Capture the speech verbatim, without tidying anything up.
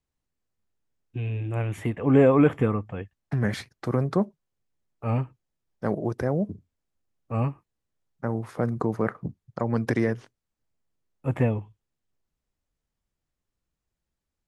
مم، انا نسيت، قول قول اختيارات طيب. ماشي، تورنتو اه. أو أوتاوا اه. أو فانكوفر أو مونتريال. اوتاوا.